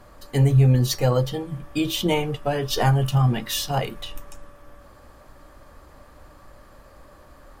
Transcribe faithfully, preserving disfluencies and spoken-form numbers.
in the human skeleton, each named by its anatomic site.